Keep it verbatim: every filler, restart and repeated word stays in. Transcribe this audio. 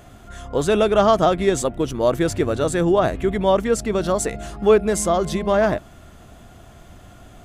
उसे लग रहा था कि यह सब कुछ मॉर्फियस की वजह से हुआ है, क्योंकि मॉर्फियस की वजह से वो इतने साल जी पाया है।